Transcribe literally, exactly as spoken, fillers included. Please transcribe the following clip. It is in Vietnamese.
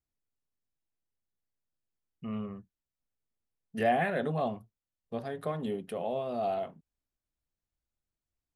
Ừ. Giá rồi đúng không? Tôi thấy có nhiều chỗ là